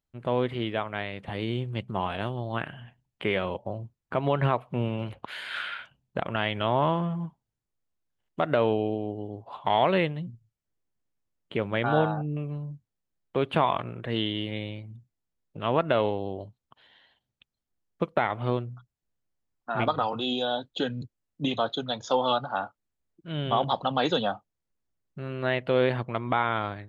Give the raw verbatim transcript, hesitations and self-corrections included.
Tôi thì dạo này thấy mệt mỏi lắm không ạ? Kiểu các môn học ừ, dạo này nó bắt đầu khó lên ấy. Kiểu mấy môn À, tôi chọn thì nó bắt đầu phức tạp hơn. à bắt Mình đầu đi ờ, chuyên đi vào chuyên ngành sâu hơn hả? Mà ông ừ, học năm mấy rồi nhỉ? hôm nay tôi học năm ba rồi.